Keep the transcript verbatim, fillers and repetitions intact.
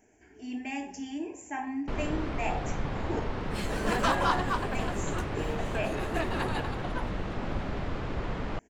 Imagine something that could next day.